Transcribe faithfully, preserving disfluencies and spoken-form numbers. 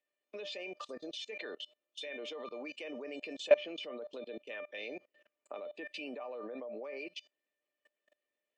the same Clinton stickers. Sanders over the weekend winning concessions from the Clinton campaign on a fifteen dollar minimum wage